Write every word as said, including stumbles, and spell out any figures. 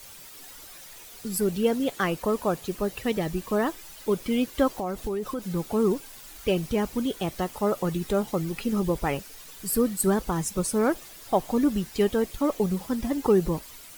যদি আমি আয়কৰ কৰ্তৃপক্ষই দাবী কৰা অতিৰিক্ত কৰ পৰিশোধ নকৰোঁ, তেন্তে আপুনি এটা কৰ অডিটৰ সন্মুখীন হ'ব পাৰে, য'ত যোৱা পাঁচ বছৰৰ সকলো বিত্তীয় তথ্যৰ অনুসন্ধান কৰিব।